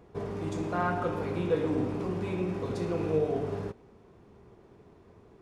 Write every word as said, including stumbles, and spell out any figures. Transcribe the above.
thì chúng ta cần phải ghi đầy đủ thông tin ở trên đồng hồ.